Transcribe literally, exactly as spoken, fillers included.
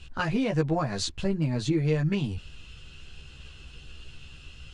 I hear the boy as plainly as you hear me.